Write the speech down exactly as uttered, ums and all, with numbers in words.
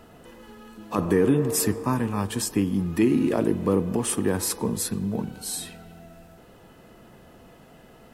aderând, se pare, la aceste idei ale bărbosului ascuns în munți.